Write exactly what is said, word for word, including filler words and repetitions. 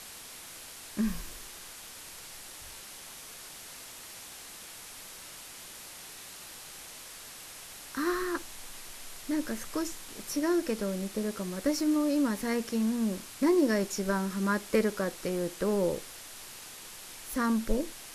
あー、なんか少し違うけど似てるかも。私も今最近何が一番ハマってるかっていうと、散歩